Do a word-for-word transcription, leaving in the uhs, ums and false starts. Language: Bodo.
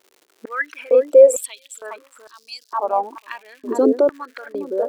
वर्ल्ड हेरिटेज साइटफोर आमेर खरं आरो जन्तर मन्तरनिबो